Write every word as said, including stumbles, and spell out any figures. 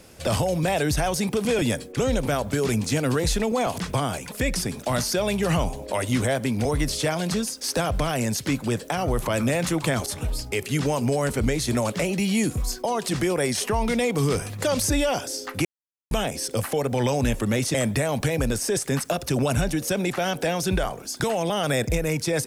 The Home Matters Housing Pavilion. Learn about building generational wealth, buying, fixing, or selling your home. Are you having mortgage challenges? Stop by and speak with our financial counselors. If you want more information on A D Us or to build a stronger neighborhood, come see us. Get advice, affordable loan information, and down payment assistance up to one hundred seventy-five thousand dollars. Go online at N H S